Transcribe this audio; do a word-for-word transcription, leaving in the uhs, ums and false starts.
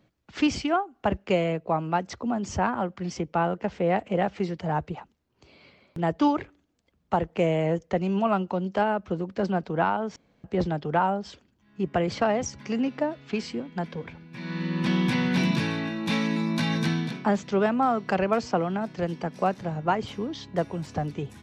Fisio perquè quan vaig començar el principal que feia era fisioteràpia. Natur perquè tenim molt en compte productes naturals, teràpies naturals, i per això és Clínica Fisio Natur. Ens trobem al carrer Barcelona trenta-quatre Baixos de Constantí.